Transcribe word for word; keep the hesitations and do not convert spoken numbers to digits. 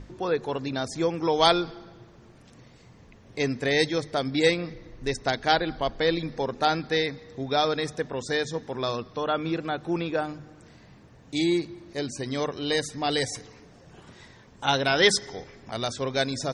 grupo de coordinación global, entre ellos también destacar el papel importante jugado en este proceso por la doctora Mirna Cunningham y el señor Les Maleser. Agradezco a las organizaciones